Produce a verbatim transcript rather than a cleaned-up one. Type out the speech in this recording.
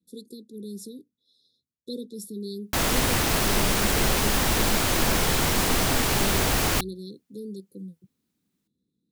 África por eso, pero pues también donde como